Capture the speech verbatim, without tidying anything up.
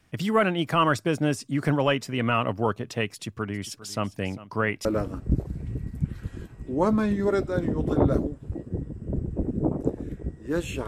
If you run an e-commerce business, you can relate to the amount of work it takes to produce, to produce something, something great.